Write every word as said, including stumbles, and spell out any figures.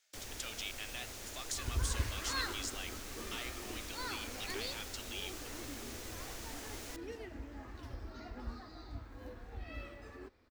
Toji, and that fucks him up so much that he's like, I am going to leave, like I have to leave.